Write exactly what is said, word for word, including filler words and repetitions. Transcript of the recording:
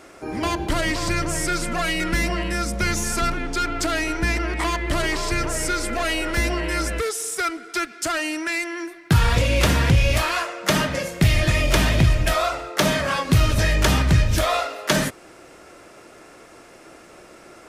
My patience is waning, is this entertaining? My patience is waning, is this entertaining? I, I, I got this feeling, yeah, you know, where I'm losing all control.